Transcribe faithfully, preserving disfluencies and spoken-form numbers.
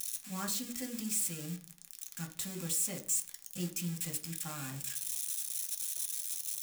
Washington, D C, October sixth, eighteen fifty-five.